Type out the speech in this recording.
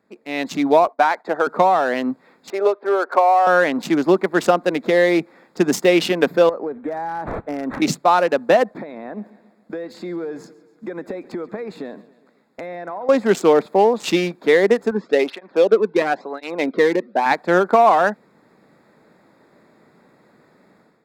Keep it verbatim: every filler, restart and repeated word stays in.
and she walked back to her car, and she looked through her car, and she was looking for something to carry to the station to fill it with gas, and she spotted a bedpan that she was going to take to a patient. And always resourceful, she carried it to the station, filled it with gasoline, and carried it back to her car.